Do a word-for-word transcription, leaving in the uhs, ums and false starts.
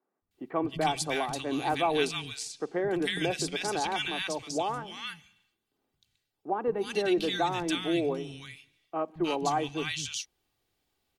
He comes, he back, comes to back to life. And as I was, as I was preparing, preparing this message, I kind of asked myself, why? why? Why did they why carry, did they the, carry dying the dying boy up to Elijah's